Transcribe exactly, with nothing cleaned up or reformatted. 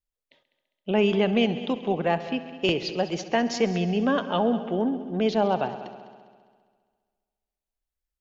L'aïllament topogràfic és la distància mínima a un punt més elevat.